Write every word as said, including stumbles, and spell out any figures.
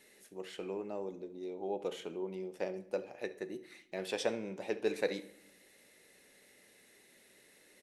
في برشلونة واللي بي هو برشلوني، وفاهم انت الحتة دي، يعني مش عشان بحب الفريق.